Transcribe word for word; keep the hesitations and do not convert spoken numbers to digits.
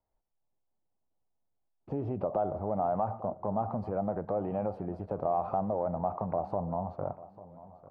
Sí, sí, total. O sea, bueno, además, con, con más considerando que todo el dinero, si lo hiciste trabajando, bueno, más con razón, ¿no? O sea.